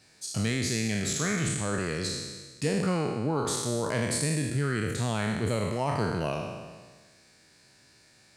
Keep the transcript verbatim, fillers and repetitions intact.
Amazing, and the strangest part is, Demko works for an extended period of time without a blocker glove.